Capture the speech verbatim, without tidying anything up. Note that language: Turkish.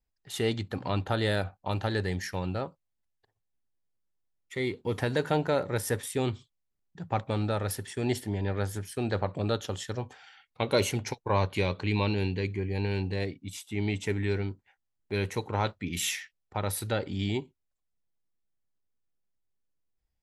Şeye gittim Antalya'ya. Antalya'dayım şu anda. Şey otelde kanka resepsiyon departmanında resepsiyonistim, yani resepsiyon departmanında çalışıyorum. Kanka işim çok rahat ya. Klimanın önünde, gölgenin önünde içtiğimi içebiliyorum. Böyle çok rahat bir iş. Parası da iyi.